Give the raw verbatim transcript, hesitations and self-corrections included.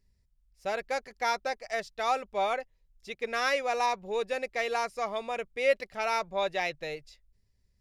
सड़कक कातक स्टॉल पर चिकनाइवला भोजन कयलासँ हमर पेट खराब भऽ जाइत अछि।